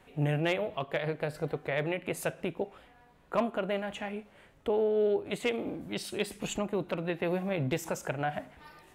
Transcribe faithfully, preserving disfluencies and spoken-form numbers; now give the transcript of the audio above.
निर्णयों और कह सकते हो कैबिनेट की शक्ति को कम कर देना चाहिए। तो इसे इस इस प्रश्नों के उत्तर देते हुए हमें डिस्कस करना है